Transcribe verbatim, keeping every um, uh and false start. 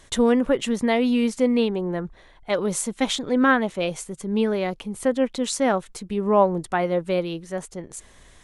tone which was now used in naming them, it was sufficiently manifest that Amelia considered herself to be wronged by their very existence.